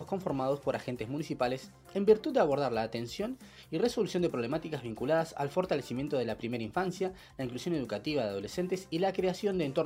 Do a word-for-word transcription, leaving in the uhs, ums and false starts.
conformados por agentes municipales en virtud de abordar la atención y resolución de problemáticas vinculadas al fortalecimiento de la primera infancia, la inclusión educativa de adolescentes y la creación de entornos